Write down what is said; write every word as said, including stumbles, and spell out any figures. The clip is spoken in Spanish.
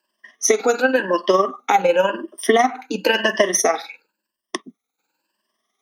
Se encuentran el motor, alerón, flap y tren de aterrizaje.